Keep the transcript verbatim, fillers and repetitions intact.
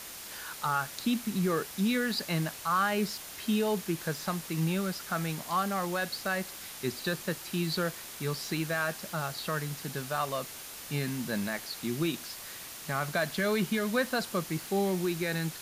Uh, keep your ears and eyes peeled because something new is coming on our website. It's just a teaser. You'll see that uh, starting to develop in the next few weeks. Now, I've got Joey here with us, but before we get into